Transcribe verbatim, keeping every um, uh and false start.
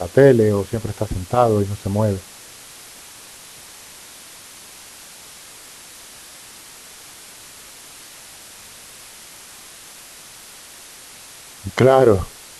la tele o siempre está sentado y no se mueve. Claro,